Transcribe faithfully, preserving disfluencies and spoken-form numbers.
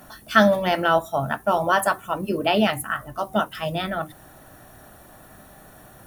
ทางโรงแรมเราขอรับรองว่าจะพร้อมอยู่ได้อย่างสะอาดแล้วก็ปลอดภัยแน่นอน